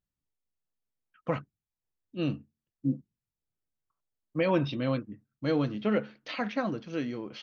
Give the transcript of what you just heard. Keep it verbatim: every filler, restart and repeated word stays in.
不是，嗯。嗯没问题，没问题，没有问题。就是它是这样的，就是有